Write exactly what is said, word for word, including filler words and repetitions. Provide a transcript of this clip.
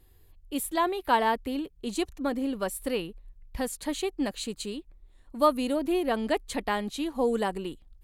इस्लामी काळातील इजिप्तमधील वस्त्रे ठसठशीत नक्षीची व विरोधी रंगच्छटांची होऊ लागली.